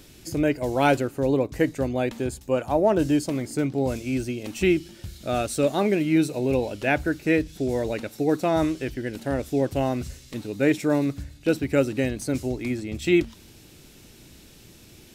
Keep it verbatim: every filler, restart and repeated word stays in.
To make a riser for a little kick drum like this, but I wanted to do something simple and easy and cheap. Uh, so I'm going to use a little adapter kit for like a floor tom, if you're going to turn a floor tom into a bass drum, just because again it's simple, easy, and cheap.